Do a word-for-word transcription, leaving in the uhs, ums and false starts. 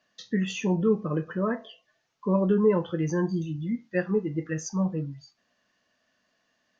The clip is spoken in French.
L'expulsion d'eau par le cloaque, coordonnée entre les individus, permet des déplacements réduits.